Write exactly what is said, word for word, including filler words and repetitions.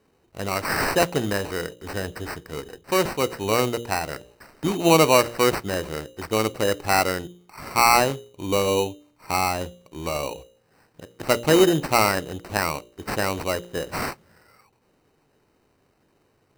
And our second measure is anticipated. First, let's learn the pattern. Root one of our first measure is going to play a pattern high, low, high, low. If I play it in time and count, it sounds like this.